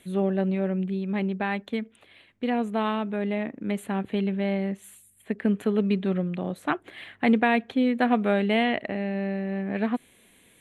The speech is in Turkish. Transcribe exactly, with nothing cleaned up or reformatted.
zorlanıyorum diyeyim. Hani belki biraz daha böyle mesafeli ve sıkıntılı bir durumda olsam, hani belki daha böyle e, rahat